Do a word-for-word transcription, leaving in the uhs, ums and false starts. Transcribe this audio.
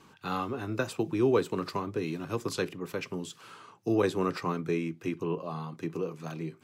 Um, and that's what we always want to try and be. You know, health and safety professionals always want to try and be people, uh, people of value.